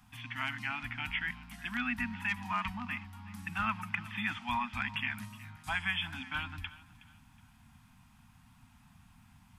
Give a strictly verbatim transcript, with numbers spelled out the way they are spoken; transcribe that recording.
So driving out of the country, they really didn't save a lot of money. And none of them can see as well as I can. My vision is better than